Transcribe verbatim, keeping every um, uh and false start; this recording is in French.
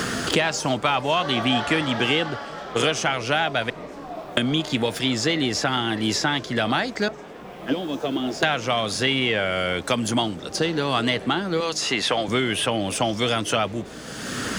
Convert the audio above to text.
Casse, on peut avoir des véhicules hybrides rechargeables avec un mi qui va friser les cent, les cent kilomètres, là. Là, on va commencer à jaser euh, comme du monde. Tu sais, là, honnêtement, là, si on veut, si on, si on veut rendre ça à bout.